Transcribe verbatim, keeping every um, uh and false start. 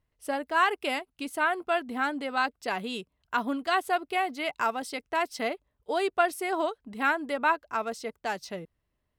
सरकारकेँ किसान पर ध्यान देबाक चाही आ हुनकासबकेँ जे आवश्यकता छै ओहि पर सेहो ध्यान देबाक आवश्यकता छै।